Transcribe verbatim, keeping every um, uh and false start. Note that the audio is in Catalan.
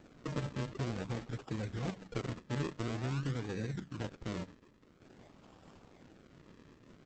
Respecte de les altres col·legiats, cadascú presenta de vegades dos colors.